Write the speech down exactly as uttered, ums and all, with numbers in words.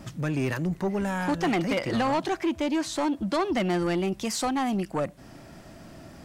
van liderando un poco la... Justamente, la los ¿no? otros criterios son dónde me duele, en qué zona de mi cuerpo.